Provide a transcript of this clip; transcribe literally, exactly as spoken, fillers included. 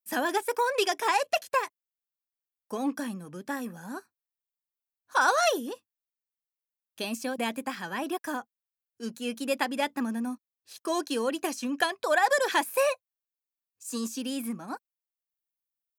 騒がせコンビが帰ってきた。今回の舞台はハワイ？検証で当てたハワイ旅行。ウキウキで旅立ったものの、飛行機を降りた瞬間トラブル発生。新シリーズも